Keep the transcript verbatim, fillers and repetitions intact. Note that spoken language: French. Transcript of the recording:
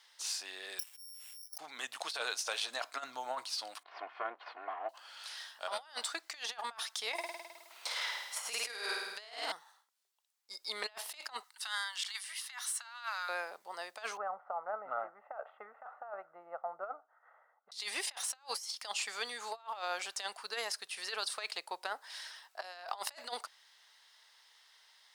C'est... Mais du coup, ça, ça génère plein de moments qui sont, qui sont fun, qui sont marrants. Euh... Alors, un truc que j'ai remarqué, c'est que Ben, il, il me l'a fait quand... Enfin, je l'ai vu faire ça... Euh, bon, on n'avait pas joué ensemble, hein, mais ouais. je, l'ai vu faire, je l'ai vu faire ça avec des randoms. J'ai vu faire ça aussi quand je suis venue voir, euh, jeter un coup d'œil à ce que tu faisais l'autre fois avec les copains. Euh, en fait, donc...